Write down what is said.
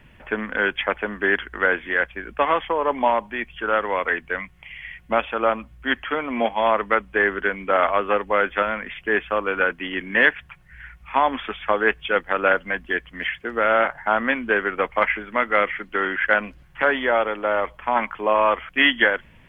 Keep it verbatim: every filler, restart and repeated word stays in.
çətin bir vəziyyət idi. Daha sonra maddi itkilər var idi. Məsələn, bütün müharibə devrində Azərbaycanın istehsal elədiyi neft hamısı Sovet cəbhələrinə getmişdi və həmin devirdə faşizmə qarşı döyüşən təyyarələr, tanklar, digər